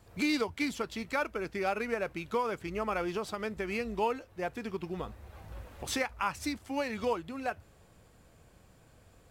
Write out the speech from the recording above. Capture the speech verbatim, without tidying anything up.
Guido quiso achicar, pero Estigarribia la picó, definió maravillosamente bien, gol de Atlético Tucumán. O sea, así fue el gol, de un lateral.